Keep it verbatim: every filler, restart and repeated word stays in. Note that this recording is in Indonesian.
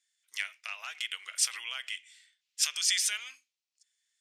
Nyata lagi dong, gak seru lagi. Satu season,